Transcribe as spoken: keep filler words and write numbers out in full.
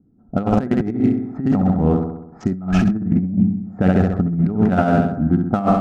Alors sa télé, ses chambres, ses marchés de nuit, sa gastronomie locale, le pain